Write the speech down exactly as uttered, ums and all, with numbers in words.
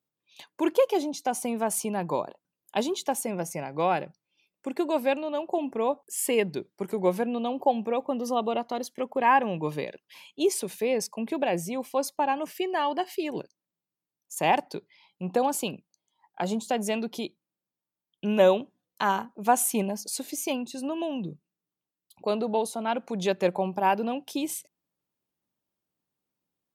Por que que a gente está sem vacina agora? A gente está sem vacina agora porque o governo não comprou cedo, porque o governo não comprou quando os laboratórios procuraram o governo. Isso fez com que o Brasil fosse parar no final da fila, certo? Então, assim, a gente está dizendo que não há vacinas suficientes no mundo. Quando o Bolsonaro podia ter comprado, não quis.